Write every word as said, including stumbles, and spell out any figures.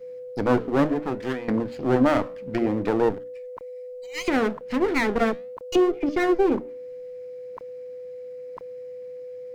The most wonderful dreams will not be in delivery. 还有很好的新时尚日